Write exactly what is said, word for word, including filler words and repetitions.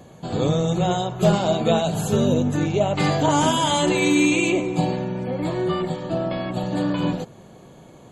Mengapa gak setiap hari